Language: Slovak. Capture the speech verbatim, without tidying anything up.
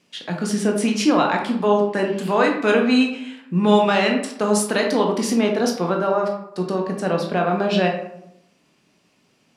Ako si sa cítila? Aký bol ten tvoj prvý moment toho stretu? Lebo ty si mi aj teraz povedala, tuto, keď sa rozprávame, že